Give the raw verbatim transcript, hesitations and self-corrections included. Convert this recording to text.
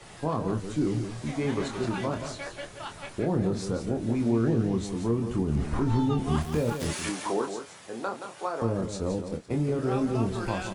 Father, too, he gave us good advice, warning us that what we were in was the road to imprisonment and death in due course, and not to flatter ourselves that any other ending is possible.